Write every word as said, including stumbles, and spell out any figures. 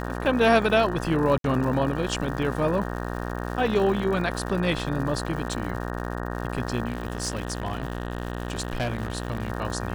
I've come to have it out with you, Rodion Romanovich, my dear fellow. I owe you an explanation and must give it to you," he continued with a slight smile, just patting Raskolnikov's knee